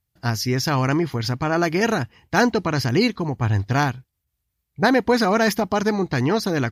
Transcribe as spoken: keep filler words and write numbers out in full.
Así es ahora mi fuerza para la guerra, tanto para salir como para entrar. Dame pues ahora esta parte montañosa de la